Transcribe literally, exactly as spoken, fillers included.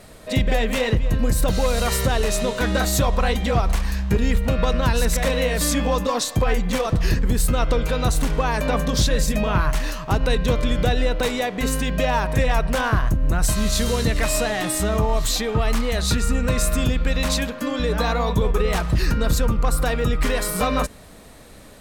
Тебя верь, мы с тобой расстались, но когда все пройдет, рифмы банальны, скорее всего дождь пойдет. Весна только наступает, а в душе зима. Отойдет ли до лета, я без тебя, ты одна. Нас ничего не касается, общего нет. Жизненные стили перечеркнули дорогу бред. На всем поставили крест, за нас